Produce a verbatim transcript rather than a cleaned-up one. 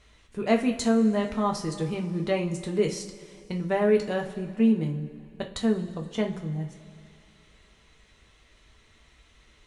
Through every tone there passes to him who deigns to list, in varied earthly dreaming, a tone of gentleness.